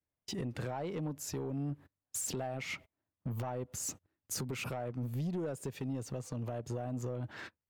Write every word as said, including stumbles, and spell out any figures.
in drei Emotionen slash Vibes zu beschreiben, wie du das definierst, was so ein Vibe sein soll.